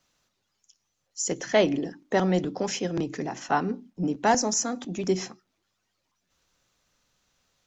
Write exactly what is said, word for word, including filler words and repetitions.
Cette règle permet de confirmer que la femme n'est pas enceinte du défunt.